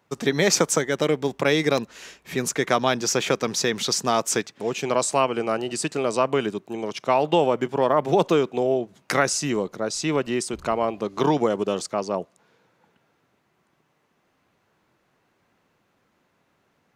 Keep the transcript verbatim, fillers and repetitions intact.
за три месяца, который был проигран финской команде со счетом семь шестнадцать. Очень расслабленно. Они действительно забыли. Тут немножечко олдово Бипро работают, но красиво. Красиво действует команда. Грубо, я бы даже сказал.